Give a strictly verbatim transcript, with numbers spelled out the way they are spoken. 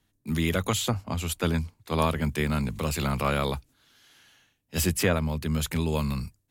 viidakossa. Asustelin tuolla Argentiinan ja Brasilian rajalla. Ja sitten siellä me oltiin myöskin luonnon